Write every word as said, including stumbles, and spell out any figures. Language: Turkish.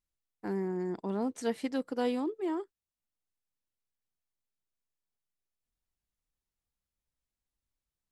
Ee, Oranın trafiği de o kadar yoğun mu ya?